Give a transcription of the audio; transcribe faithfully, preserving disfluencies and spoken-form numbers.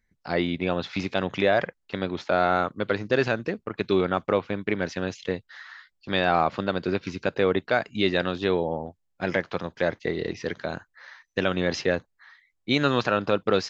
Hay, digamos, física nuclear, que me gusta, me parece interesante porque tuve una profe en primer semestre que me daba fundamentos de física teórica y ella nos llevó al reactor nuclear que hay ahí cerca de la universidad y nos mostraron todo el proceso